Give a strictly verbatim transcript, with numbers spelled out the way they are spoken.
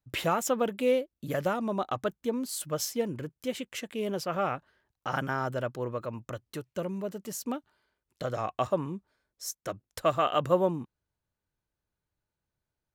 अभ्यासवर्गे यदा मम अपत्यं स्वस्य नृत्यशिक्षकेन सह अनादरपूर्वकं प्रत्युत्तरं वदति स्म तदा अहं स्तब्धः अभवम्।